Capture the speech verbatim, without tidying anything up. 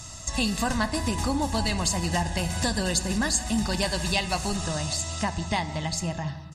Infórmate de cómo podemos ayudarte. Todo esto y más en collado villalba punto es, capital de la Sierra.